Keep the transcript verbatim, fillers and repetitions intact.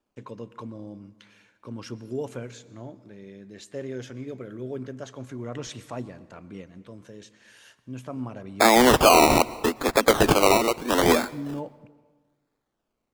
Ecodot como, como subwoofers, ¿no? de, de estéreo, de sonido, pero luego intentas configurarlos y fallan también. Entonces, no es tan maravilloso. Aún no está, no está perfecta la tecnología. No.